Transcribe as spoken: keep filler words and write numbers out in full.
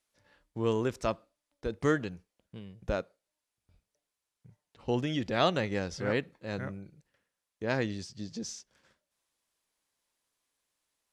will lift up that burden mm. that holding you down, I guess, yep. right? And yep. yeah, you just, you just